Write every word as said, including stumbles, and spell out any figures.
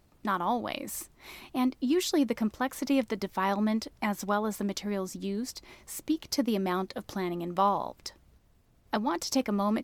Not always. And usually the complexity of the defilement, as well as the materials used, speak to the amount of planning involved. I want to take a moment